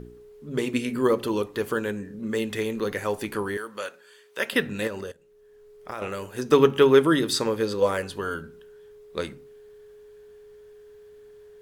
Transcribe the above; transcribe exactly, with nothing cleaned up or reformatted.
maybe he grew up to look different and maintained like a healthy career, but that kid nailed it. I don't know. His the delivery of some of his lines were like